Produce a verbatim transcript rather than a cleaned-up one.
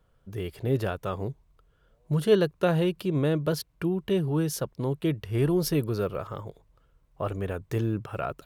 देखने जाता हूँ, मुझे लगता है कि मैं बस टूटे हुए सपनों के ढेरों से गुज़र रहा हूँ और मेरा दिल भर आता है।